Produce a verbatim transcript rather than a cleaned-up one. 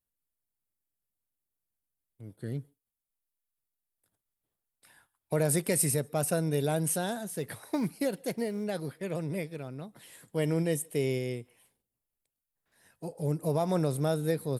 Ok. Ahora sí que si se pasan de lanza, se convierten en un agujero negro, ¿no? O en un este, o, o- o vámonos más lejos.